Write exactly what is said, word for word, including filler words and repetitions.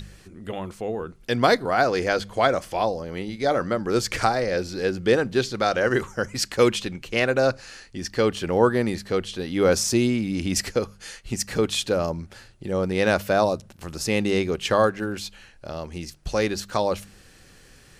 going forward. And Mike Riley has quite a following. I mean, you got to remember, this guy has, has been just about everywhere. He's coached in Canada. He's coached in Oregon. He's coached at U S C. He's co- he's coached, um, you know, in the N F L for the San Diego Chargers. Um, he's played his college